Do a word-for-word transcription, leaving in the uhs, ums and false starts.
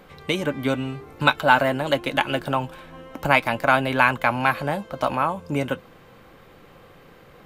นี่รถยนต์มัคลาเรนนั่งได้เกิดดังในขนมภายในขังกรอยในลานกำมานะประตอเมาส์มีรถ